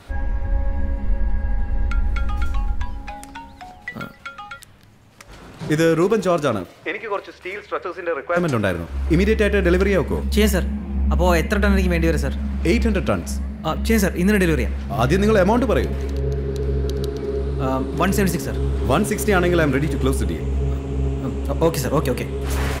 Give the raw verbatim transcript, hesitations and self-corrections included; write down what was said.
ഇത് Reuben George ആണ്. എനിക്ക് കുറച്ച് സ്റ്റീൽ സ്ട്രക്ചേഴ്സിന്റെ റിക്വയർമെന്റ് ഉണ്ടായിരുന്നു. ഇമീഡിയറ്റ് ആയിട്ട് ഡെലിവറി ആക്കോ? ചെയ്യാം സർ. അപ്പോൾ എത്ര ടൺ എനിക്ക് വേണ്ടി വരും സർ? Eight hundred tons. ആ ചെയ്യാം സർ, ഇന്ന് ഡെലിവറി ചെയ്യാം. ആദ്യം നിങ്ങൾ എമൗണ്ട് പറയൂ. One seventy six sir. One sixty ആണെങ്കിൽ I am ready to close the deal. Okay sir, okay okay.